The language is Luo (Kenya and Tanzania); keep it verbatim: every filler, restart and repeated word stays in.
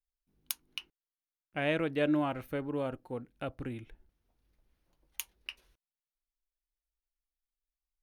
Ahero Januar, Februar kod April.